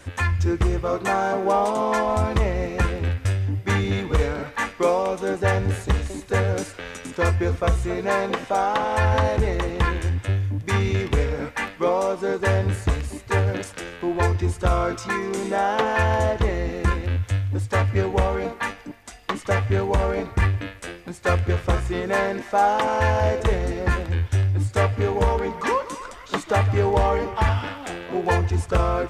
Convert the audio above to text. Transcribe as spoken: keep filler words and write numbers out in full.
to give out my warning. Beware, brothers and sisters, stop your fussing and fighting. Beware, brothers and sisters, who want to start uniting. Stop your worrying, stop your worrying, stop your fussing and fighting. Stop your worrying, good, stop your worrying, who want to start